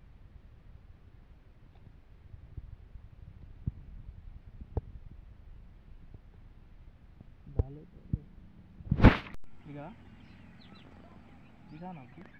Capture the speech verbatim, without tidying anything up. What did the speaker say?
दिखा दिखा ना